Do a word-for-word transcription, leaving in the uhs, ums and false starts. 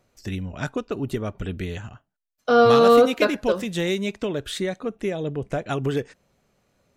streamov. Ako to u teba prebieha? Uh, Mala si niekedy takto. pocit, že je niekto lepší ako ty, alebo tak? Alebo že